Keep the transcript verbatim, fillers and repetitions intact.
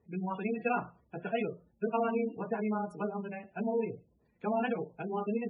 بالمواطنين الكرام التخير بالقوانين والتعليمات والأنظمة الموضوعة. كما ندعو المواطنين